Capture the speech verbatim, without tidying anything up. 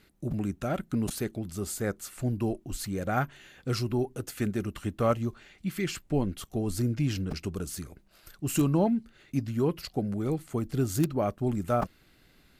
O militar, que no século dezassete fundou o Ceará, ajudou a defender o território e fez ponte com os indígenas do Brasil. O seu nome e de outros como ele foi trazido à atualidade.